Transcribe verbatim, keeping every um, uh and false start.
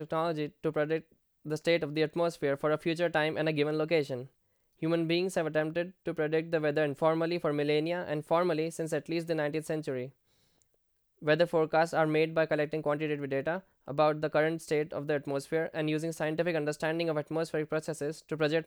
technology to predict the state of the atmosphere for a future time and a given location. Human beings have attempted to predict the weather informally for millennia and formally since at least the nineteenth century. Weather forecasts are made by collecting quantitative data about the current state of the atmosphere and using scientific understanding of atmospheric processes to project